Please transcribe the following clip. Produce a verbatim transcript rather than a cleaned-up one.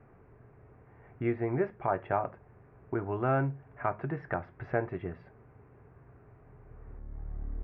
Using this pie chart, we will learn how to discuss percentages.